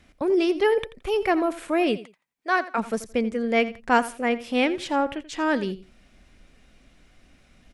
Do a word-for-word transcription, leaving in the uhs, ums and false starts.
Only don't think I'm afraid. Not of a spindle-legged cuss like him, shouted Charlie.